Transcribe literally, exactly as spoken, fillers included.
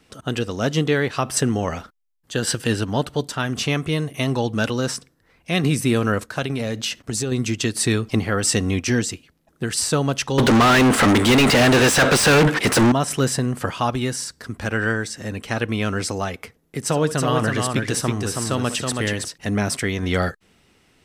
under the legendary Robson Moura. Joseph is a multiple-time champion and gold medalist, and he's the owner of Cutting Edge Brazilian Jiu-Jitsu in Harrison, New Jersey. There's so much gold to mine from beginning to end of this episode. It's a must-listen for hobbyists, competitors, and academy owners alike. It's always, it's an, always honor an honor to speak to someone with so much experience and mastery in the art.